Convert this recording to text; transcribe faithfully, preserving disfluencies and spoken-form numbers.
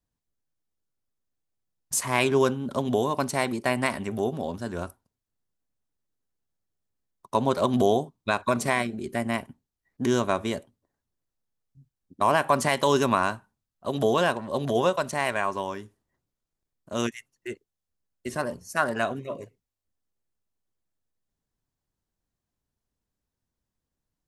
Sai luôn, ông bố và con trai bị tai nạn thì bố mổ làm sao được. Có một ông bố và con trai bị tai nạn, đưa vào viện. Đó là con trai tôi cơ mà. Ông bố là ông bố với con trai vào rồi. Ừ thì, thì, thì sao lại sao lại là ông nội?